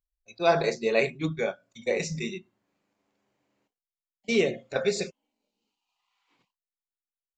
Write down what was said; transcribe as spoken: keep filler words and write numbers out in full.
Itu ada S D lain juga, tiga S D. Iya, tapi se-